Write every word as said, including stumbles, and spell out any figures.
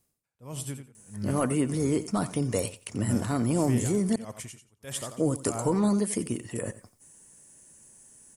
Det was natuurlijk een, ja, det har ju blivit Martin Beck, men ja, han är omgiven återkommande figurer.